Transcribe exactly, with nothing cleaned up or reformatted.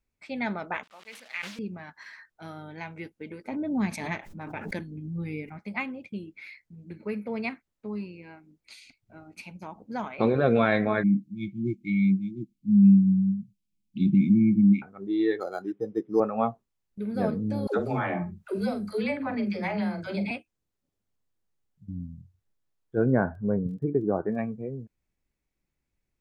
Khi nào mà bạn có cái dự án gì mà, ờ, làm việc với đối tác nước ngoài chẳng hạn, mà bạn cần người nói tiếng Anh ấy thì, đừng quên tôi nhá. Tôi, ờ, ờ, chém gió cũng giỏi Có ấy. nghĩa là ngoài ngoài đi đi thì ví dụ, ừm, đi đi đi thì mình còn đi, gọi là, đi phiên dịch luôn, đúng không? Đúng rồi, Nhận từ nước ngoài à? đúng rồi, cứ liên quan đến tiếng Anh là tôi nhận hết. Ừm. Sướng nhỉ, mình thích được giỏi tiếng Anh thế.